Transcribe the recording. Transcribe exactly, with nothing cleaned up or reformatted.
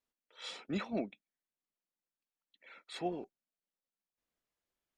日本、そう、